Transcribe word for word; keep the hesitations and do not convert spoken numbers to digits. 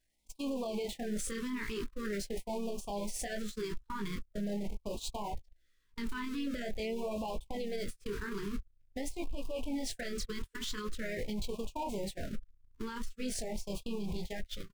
Team luggage from the seven or eight porters who flung themselves savagely upon it the moment the coach stopped, and finding that they were about twenty minutes too early, Mister Pickwick and his friends went for shelter into the trousers room, the last resource of human dejection.